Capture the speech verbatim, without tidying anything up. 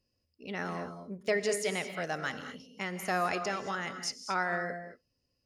You know, they're just in it for the money. And so I don't want our